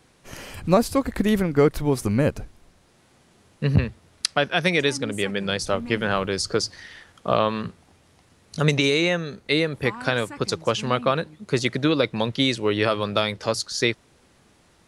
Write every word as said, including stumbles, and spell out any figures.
Nightstalker could even go towards the mid. Mm-hmm. I, I think it is going to be a mid Nightstalker, given how it is, because, um, I mean, the A M A M pick kind of puts a question mark on it, because you could do it like Monkeys, where you have Undying Tusk safe